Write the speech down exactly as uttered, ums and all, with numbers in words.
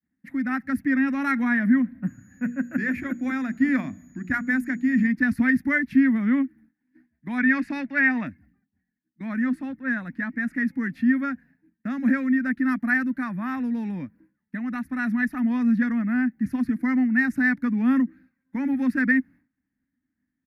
Cuidado com as piranhas do Araguaia, viu? Deixa eu pôr ela aqui, ó. Porque a pesca aqui, gente, é só esportiva, viu? Agorinha eu solto ela. Agorinha eu solto ela, que a pesca é esportiva. Estamos reunidos aqui na Praia do Cavalo, Lolo, que é uma das praias mais famosas de Aruanã, que só se formam nessa época do ano. Como você bem